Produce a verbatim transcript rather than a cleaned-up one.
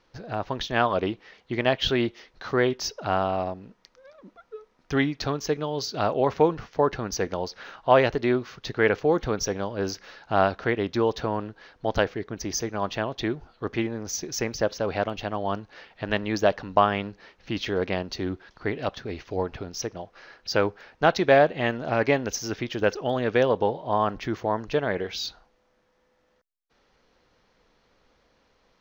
uh, functionality, you can actually create um, three tone signals uh, or four, four tone signals. All you have to do for, to create a four tone signal is uh, create a dual tone multi-frequency signal on channel two, repeating the same steps that we had on channel one, and then use that combine feature again to create up to a four tone signal. So not too bad, and uh, again, this is a feature that's only available on TrueForm generators.